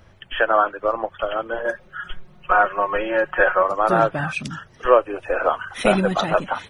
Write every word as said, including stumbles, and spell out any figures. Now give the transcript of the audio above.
شنوندگان محترم برنامه تهران من از رادیو تهران. خیلی متشکرم.